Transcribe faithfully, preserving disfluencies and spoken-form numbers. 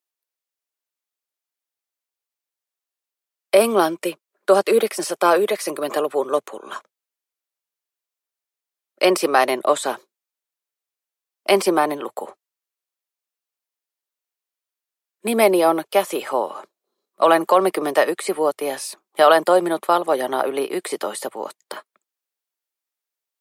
Englanti tuhatyhdeksänsataayhdeksänkymmentäluvun lopulla. Ensimmäinen osa. Ensimmäinen luku. Nimeni on Cathy H. Olen kolmekymmentäyksivuotias ja olen toiminut valvojana yli yksitoista vuotta.